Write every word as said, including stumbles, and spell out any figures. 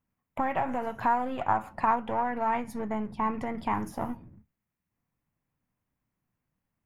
Part of the locality of Cawdor lies within Camden Council.